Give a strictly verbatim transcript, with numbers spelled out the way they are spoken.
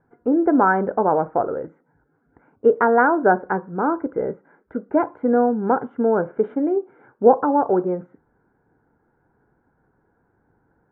in the mind of our followers. It allows us as marketers to get to know much more efficiently what our audience